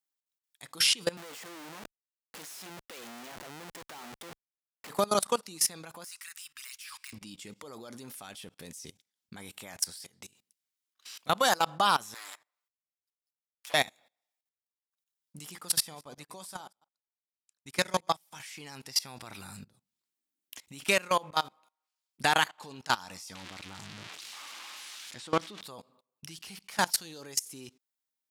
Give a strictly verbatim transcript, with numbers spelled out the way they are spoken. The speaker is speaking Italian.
Ecco, Shiva invece è uno che si impegna talmente tanto che quando lo ascolti sembra quasi credibile ciò che dice, poi lo guardi in faccia e pensi, ma che cazzo stai di? Ma poi alla base, cioè, di che cosa stiamo parlando? Di cosa, di che roba affascinante stiamo parlando? Di che roba da raccontare stiamo parlando? E soprattutto, di che cazzo gli dovresti